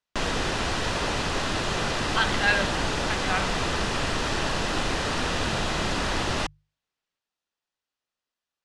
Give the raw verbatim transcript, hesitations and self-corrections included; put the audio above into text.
Ah, claro, ah, claro.